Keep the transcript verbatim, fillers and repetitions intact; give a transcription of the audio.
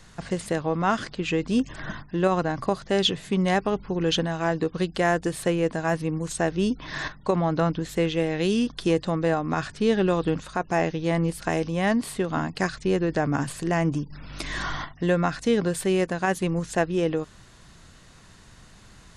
a fait ces remarques jeudi lors d'un cortège funèbre pour le général de brigade Sayed Razi Moussavi, commandant du C G R I, qui est tombé en martyr lors d'une frappe aérienne israélienne sur un quartier de Damas lundi. Le martyr de Sayed Razi Moussavi est le